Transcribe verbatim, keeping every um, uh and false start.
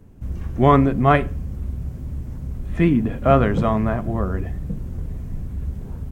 one that might feed others on that word.